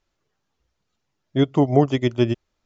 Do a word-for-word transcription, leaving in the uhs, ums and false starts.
ютуб мультики для детей